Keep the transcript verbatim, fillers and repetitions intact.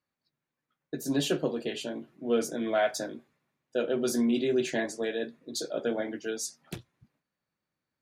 Its initial publication was in Latin, though it was immediately translated into other languages.